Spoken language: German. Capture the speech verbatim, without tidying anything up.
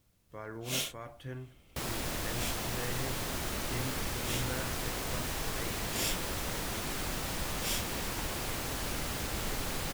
Ballonfahrten und Grenzpläne sind immer etwas eigen.